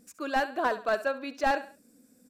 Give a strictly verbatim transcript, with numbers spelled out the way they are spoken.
स्कुलांत घालपाचो विचार